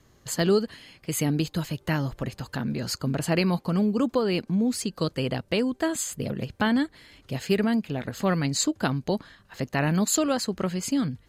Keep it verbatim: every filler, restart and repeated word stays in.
salud que se han visto afectados por estos cambios. Conversaremos con un grupo de musicoterapeutas de habla hispana que afirman que la reforma en su campo afectará no solo a su profesión,